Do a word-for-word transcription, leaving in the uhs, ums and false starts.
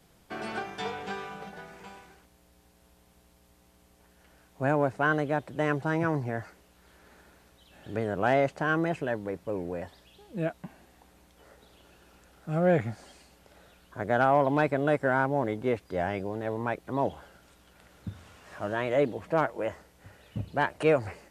Well, we finally got the damn thing on here. It'll be the last time this will ever be fooled with. Yeah, I reckon. I got all the making liquor I wanted yesterday. I ain't gonna never make no more. Cause I ain't able to start with. About killed me.